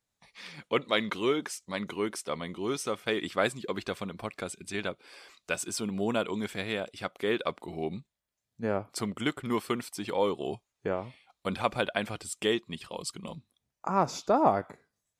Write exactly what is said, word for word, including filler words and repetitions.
Und mein grögst, mein grögster, mein größter Fail, ich weiß nicht, ob ich davon im Podcast erzählt habe, das ist so einen Monat ungefähr her, ich habe Geld abgehoben, ja. Zum Glück nur fünfzig Euro, ja. Und habe halt einfach das Geld nicht rausgenommen. Ah, stark.